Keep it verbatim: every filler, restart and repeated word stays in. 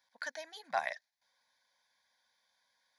What could they mean by it?